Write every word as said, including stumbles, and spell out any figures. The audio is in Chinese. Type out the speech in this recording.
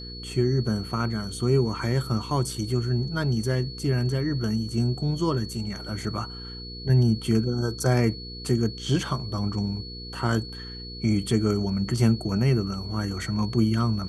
去日本发展，所以我还很好奇，就是那你在既然在日本已经工作了几年了，是吧？那你觉得在这个职场当中，它与这个我们之前国内的文化有什么不一样的吗？